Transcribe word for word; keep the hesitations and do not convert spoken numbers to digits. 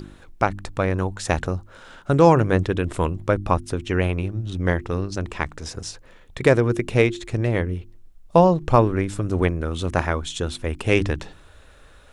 backed by an oak settle, and ornamented in front by pots of geraniums, myrtles, and cactuses, together with a caged canary, all probably from the windows of the house just vacated.